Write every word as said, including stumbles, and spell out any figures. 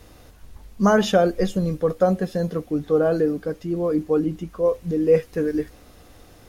Marshall es un importante centro cultural, educativo y político del este del estado.